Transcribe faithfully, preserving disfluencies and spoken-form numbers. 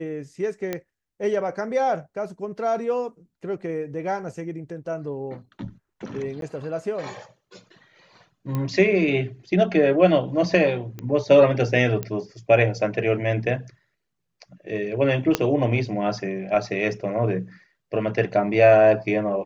eh, si es que ella va a cambiar. Caso contrario, creo que de ganas seguir intentando eh, en esta relación. Mm, Sí, sino que, bueno, no sé, vos seguramente has tenido tus, tus parejas anteriormente. Eh, bueno, incluso uno mismo hace, hace esto, ¿no? De prometer cambiar, que ya no,